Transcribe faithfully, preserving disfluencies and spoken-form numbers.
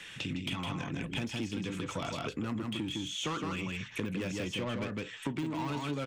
to be count on that. Now, Penske's a different class, but number two is certainly going to be S H R. But for being honest with